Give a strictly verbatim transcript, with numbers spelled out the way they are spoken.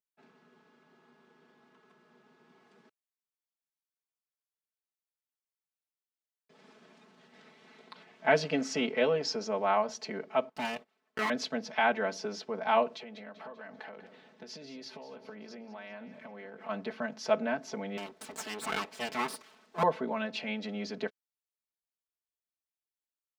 As you can see, aliases allow us to update our instruments addresses without changing our program code. This is useful if we're using LAN and we are on different subnets and we need to change the I P address, or if we want to change and use a different